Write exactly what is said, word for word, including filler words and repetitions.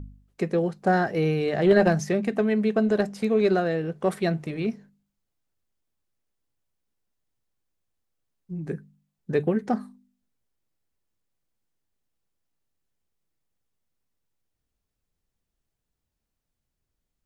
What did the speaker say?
¿Qué te gusta? Eh, hay una canción que también vi cuando eras chico, que es la del Coffee and T V, de, de culto.